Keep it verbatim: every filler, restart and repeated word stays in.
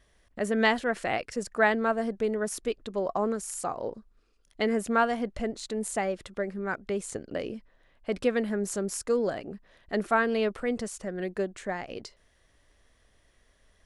As a matter of fact, his grandmother had been a respectable, honest soul, and his mother had pinched and saved to bring him up decently, had given him some schooling, and finally apprenticed him in a good trade.